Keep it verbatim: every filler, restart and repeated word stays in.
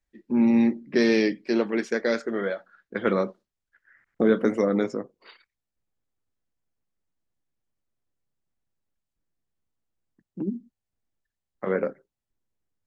Mm, que, que la policía cada vez que me vea. Es verdad. No había pensado en eso. Mm. A ver.